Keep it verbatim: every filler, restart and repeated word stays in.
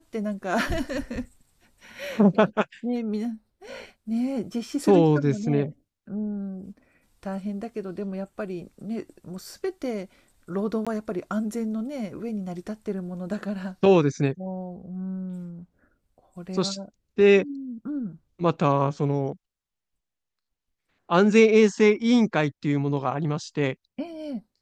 ってなんかね、みなね、実施するそう人もね、ですね。うん、大変だけど、でもやっぱりね、もうすべて労働はやっぱり安全のね、上に成り立ってるものだから、そうですね。もう、うん、これは、そしうて、ん、うん、また、その、安全衛生委員会っていうものがありまして、ええ、